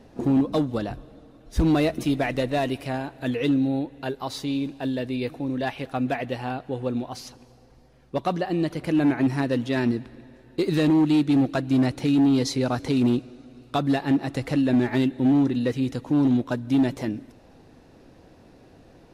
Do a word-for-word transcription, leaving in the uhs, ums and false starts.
يكون أولا، ثم يأتي بعد ذلك العلم الأصيل الذي يكون لاحقا بعدها وهو المؤصل. وقبل أن نتكلم عن هذا الجانب ائذنوا لي بمقدمتين يسيرتين قبل أن أتكلم عن الأمور التي تكون مقدمة